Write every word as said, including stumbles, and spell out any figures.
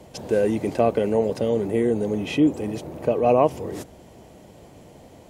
Uh, you can talk in a normal tone in here, and then when you shoot, they just cut right off for you.